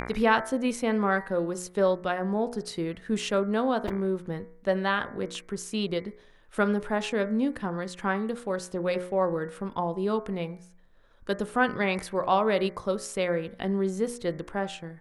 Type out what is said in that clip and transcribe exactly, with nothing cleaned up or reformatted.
The Piazza di San Marco was filled by a multitude who showed no other movement than that which proceeded from the pressure of newcomers trying to force their way forward from all the openings. But the front ranks were already close serried and resisted the pressure.